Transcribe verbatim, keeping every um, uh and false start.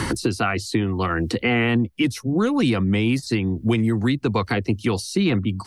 as I soon learned. And it's really amazing when you read the book. I think you'll see and be